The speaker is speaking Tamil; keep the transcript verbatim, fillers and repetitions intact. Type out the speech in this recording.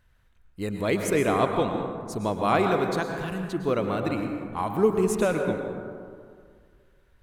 என் வைஃப் செய்ற ஆப்பம் சும்மா வாயில வச்சா கரைஞ்சு போற மாதிரி அவ்ளோ டேஸ்டா இருக்கும்.